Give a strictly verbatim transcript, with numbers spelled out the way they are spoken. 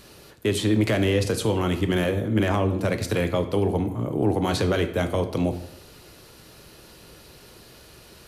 Tietysti mikään ei estä, että suomalainenkin menee, menee hallintarekisterien kautta, ulko, ulkomaisen välittäjän kautta, mutta